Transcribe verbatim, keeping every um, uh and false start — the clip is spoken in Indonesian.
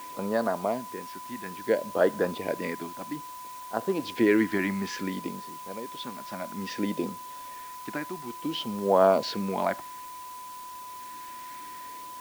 tentang nama, density, dan juga baik dan jahatnya itu. Tapi I think it's very very misleading sih, karena itu sangat-sangat misleading. Kita itu butuh semua semua